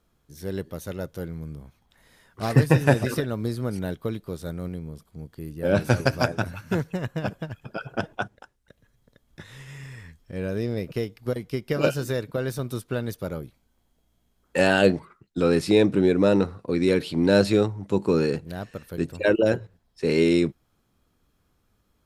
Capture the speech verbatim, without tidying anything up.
Suele pasarle a todo el mundo. A veces me dicen lo mismo en Alcohólicos Anónimos, como que ya les hago falta. Pero dime, ¿qué, qué, ¿qué vas a hacer? ¿Cuáles son tus planes para hoy? Ah, lo de siempre, mi hermano. Hoy día al gimnasio, un poco de, Ah, de perfecto. charla. Sí,